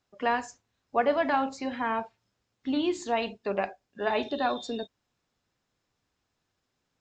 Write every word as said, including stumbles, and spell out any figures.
class. Whatever doubts you have, please write the write the doubts in the